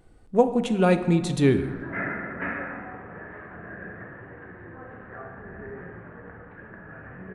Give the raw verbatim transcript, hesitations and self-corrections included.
What would you like me to do?